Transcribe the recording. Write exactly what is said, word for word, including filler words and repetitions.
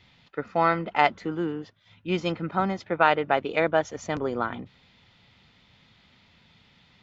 performed at Toulouse using components provided by the Airbus assembly line.